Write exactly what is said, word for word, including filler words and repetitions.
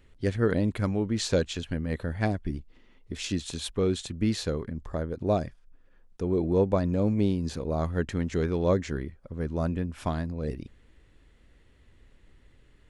yet her income will be such as may make her happy, if she is disposed to be so in private life, though it will by no means allow her to enjoy the luxury of a London fine lady.